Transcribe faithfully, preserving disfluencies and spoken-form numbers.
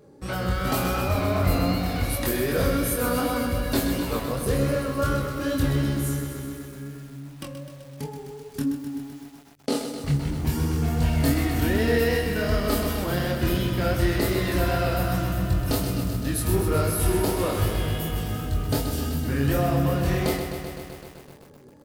Descubra a sua melhor maneira.